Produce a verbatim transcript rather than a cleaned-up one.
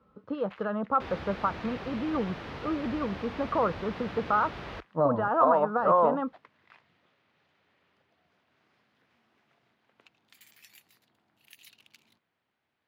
tetran i pappersförpackning idiot, och idiotiskt när korset sitter fast. Ja. Och där har man ju ja, verkligen ja. en...